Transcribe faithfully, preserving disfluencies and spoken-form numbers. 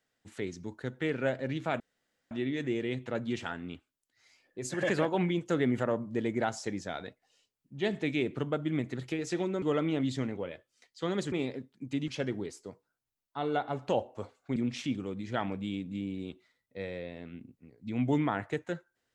Facebook per rifarli rivedere tra dieci anni. E so perché sono convinto che mi farò delle grasse risate. Gente che probabilmente, perché secondo me, con la mia visione qual è? Secondo me, su me ti succede questo. Al, al top, quindi un ciclo, diciamo, di, di, eh, di un bull market,